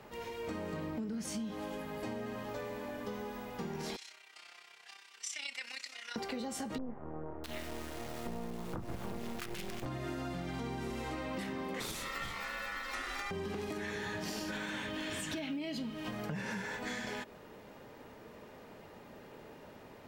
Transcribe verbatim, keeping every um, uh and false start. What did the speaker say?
Mudou sim. Você ainda é muito melhor do que eu já sabia. Você quer mesmo?